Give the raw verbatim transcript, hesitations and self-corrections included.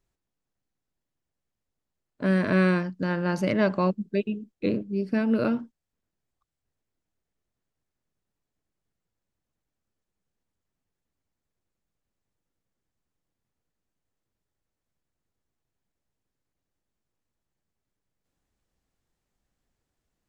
À à là là sẽ là có một cái cái gì khác nữa.